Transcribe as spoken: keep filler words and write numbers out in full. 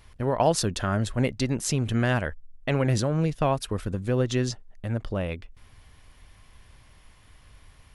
There were also times when it didn't seem to matter, and when his only thoughts were for the villages and the plague.